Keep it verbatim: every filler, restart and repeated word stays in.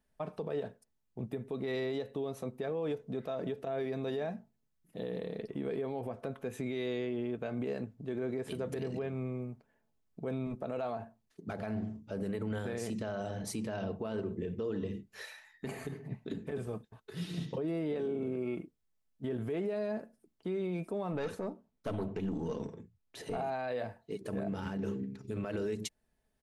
parto para allá. Un tiempo que ella estuvo en Santiago, yo, yo, estaba, yo estaba viviendo allá, eh, y veíamos bastante, así que también, yo creo que ese también es Entrete. buen, buen panorama. Bacán, para tener una Sí, cita, cita cuádruple, doble. eso. Oye, ¿y el, y el Bella, qué, cómo anda eso? Está muy peludo, sí. Ah, ya, Está muy ya. malo, está muy malo. De hecho,